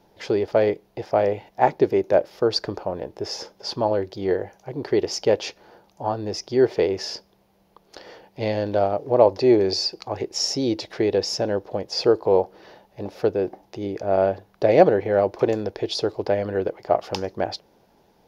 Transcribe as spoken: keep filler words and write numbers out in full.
Actually, if I if I activate that first component, this the smaller gear, I can create a sketch on this gear face. And uh, what I'll do is I'll hit C to create a center point circle, and for the the uh, diameter here, I'll put in the pitch circle diameter that we got from McMaster.